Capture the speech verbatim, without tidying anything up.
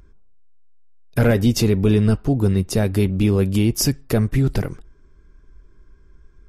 Родители были напуганы тягой Билла Гейтса к компьютерам.